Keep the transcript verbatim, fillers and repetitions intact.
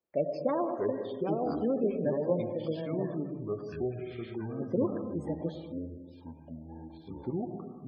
качался, и всюду на солнце глаз. Вдруг из-за кустей, вдруг